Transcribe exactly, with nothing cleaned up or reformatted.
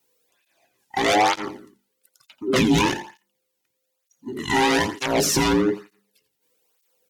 Um, yeah, uh, also,